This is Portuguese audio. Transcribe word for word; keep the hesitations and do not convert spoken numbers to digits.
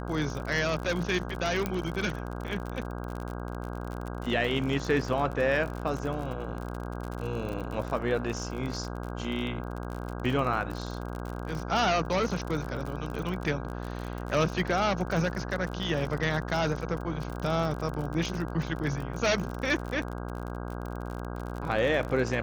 coisa. Aí ela até você me dá e eu mudo, entendeu? E aí nisso eles vão até fazer um, um uma família The Sims de bilionários. Ah, ela adora essas coisas, cara. Eu não, eu não entendo. Ela fica, ah, vou casar com esse cara aqui, aí vai ganhar a casa, vai coisa. Tá, tá bom, deixa eu construir coisinha, sabe? Ah, é? Por exemplo,